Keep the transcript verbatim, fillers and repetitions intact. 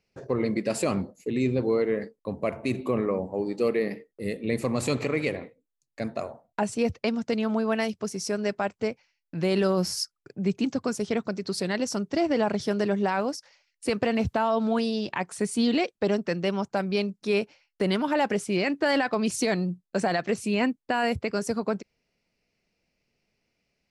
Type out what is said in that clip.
por la invitación. Feliz de poder compartir con los auditores eh, la información que requieran. Encantado. Así es, hemos tenido muy buena disposición de parte de los distintos consejeros constitucionales. Son tres de la región de los lagos. Siempre han estado muy accesibles, pero entendemos también que tenemos a la presidenta de la comisión, o sea, la presidenta de este Consejo Constitucional,